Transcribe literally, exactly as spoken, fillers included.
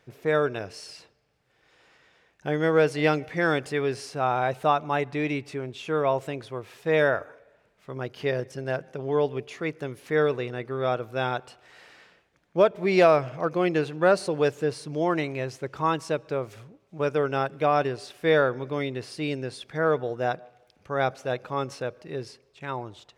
and fairness. I remember as a young parent, it was, uh, I thought my duty to ensure all things were fair for my kids and that the world would treat them fairly, and I grew out of that. What we uh, are going to wrestle with this morning is the concept of whether or not God is fair, and we're going to see in this parable that perhaps that concept is challenged.